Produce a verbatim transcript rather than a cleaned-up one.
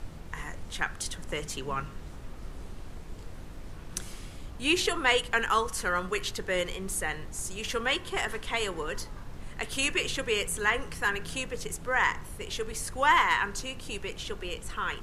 uh, chapter thirty-one. You shall make an altar on which to burn incense. You shall make it of acacia wood. A cubit shall be its length, and a cubit its breadth. It shall be square, and two cubits shall be its height.